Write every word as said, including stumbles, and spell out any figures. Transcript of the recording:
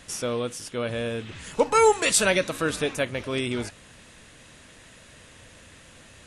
So let's just go ahead. Well, boom, bitch, and I get the first hit. Technically, he was.